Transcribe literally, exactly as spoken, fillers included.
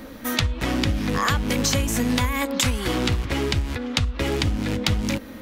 I've been chasing that dream.